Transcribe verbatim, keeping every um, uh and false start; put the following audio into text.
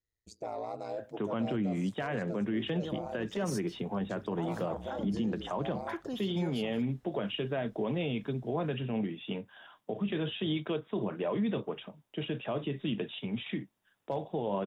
就关注于家人，关注于身体，在这样的一个情况下做了一个一定的调整吧。这一年不管是在国内跟国外的这种旅行，我会觉得是一个自我疗愈的过程，就是调节自己的情绪，包括